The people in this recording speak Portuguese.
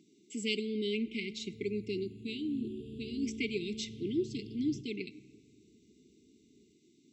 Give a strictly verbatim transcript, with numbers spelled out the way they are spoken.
fizeram uma enquete perguntando qual, qual estereótipo, não, só, não estereótipo,